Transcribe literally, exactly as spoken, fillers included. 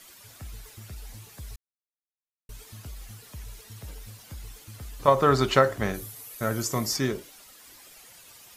Thought there was a checkmate. I just don't see it.